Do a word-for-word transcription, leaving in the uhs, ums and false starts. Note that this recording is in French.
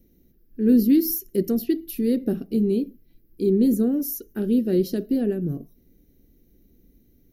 Lausus est ensuite tué par Énée et Mézence arrive à échapper à la mort.